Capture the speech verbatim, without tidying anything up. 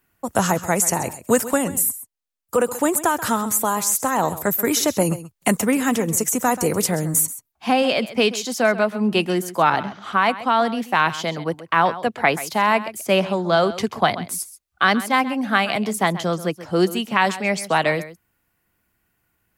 the high price tag with Quince. Go to quince.com slash style for free shipping and three sixty-five day returns. Hey, it's Paige DeSorbo from Giggly Squad. High quality fashion without the price tag. Say hello to Quince. I'm snagging high-end essentials like cozy cashmere sweaters,